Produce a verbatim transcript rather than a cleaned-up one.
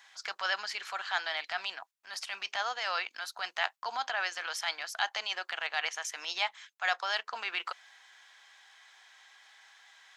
que podemos ir forjando en el camino. Nuestro invitado de hoy nos cuenta cómo a través de los años ha tenido que regar esa semilla para poder convivir con